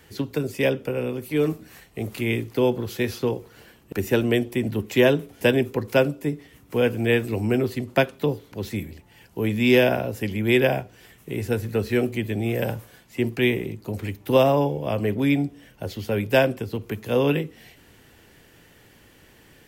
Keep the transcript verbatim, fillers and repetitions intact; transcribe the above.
sustancial para la región, en que todo proceso, especialmente industrial, tan importante, pueda tener los menos impactos posibles. Hoy día se libera esa situación que tenía siempre conflictuado a Mehuín, a sus habitantes, a sus pescadores.